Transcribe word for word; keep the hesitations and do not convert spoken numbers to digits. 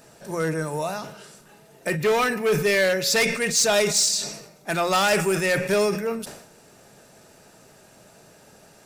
word in a while, adorned with their sacred sites and alive with their pilgrims.